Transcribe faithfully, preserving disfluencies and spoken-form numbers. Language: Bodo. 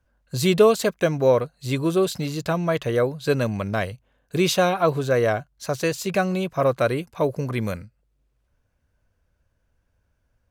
जिद' सेप्तेम्बर जिगुजौ स्निजिथाम मायथाइयाव जोनोम मोननाय ऋचा आहूजाया सासे सिगांनि भारतारि फावखुंग्रिमोन।